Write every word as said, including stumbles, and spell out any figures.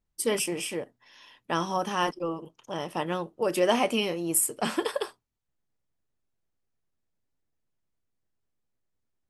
确实是。然后他就，哎，反正我觉得还挺有意思的。